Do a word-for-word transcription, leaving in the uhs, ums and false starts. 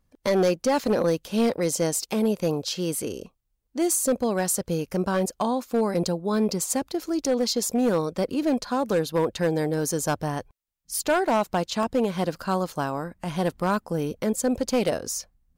And they definitely can't resist anything cheesy. This simple recipe combines all four into one deceptively delicious meal that even toddlers won't turn their noses up at. Start off by chopping a head of cauliflower, a head of broccoli, and some potatoes.